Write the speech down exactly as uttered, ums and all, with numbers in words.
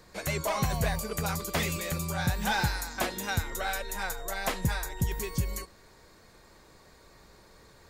My A-ball in the back to the block with the big man. I'm riding high, riding high, riding high, riding high. Can you picture me?